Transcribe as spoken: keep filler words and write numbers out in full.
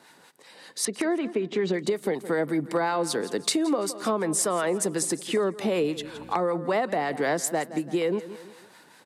Security features are different for every browser. The two most common signs of a secure page are a web address that begins